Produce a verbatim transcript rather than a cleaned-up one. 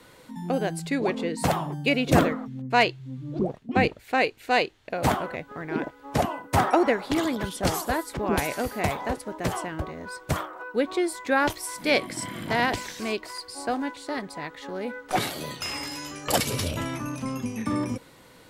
Oh, that's two witches. Get each other. Fight. Fight, fight, fight. Oh, okay. Or not. Oh, they're healing themselves. That's why. Okay, that's what that sound is. Witches drop sticks. That makes so much sense, actually.